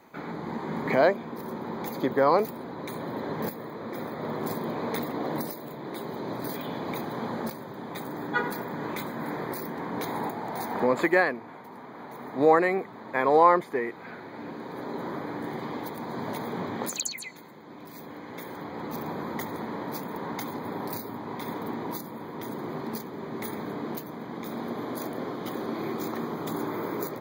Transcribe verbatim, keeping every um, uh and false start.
Okay, let's keep going. Once again, warning and alarm state.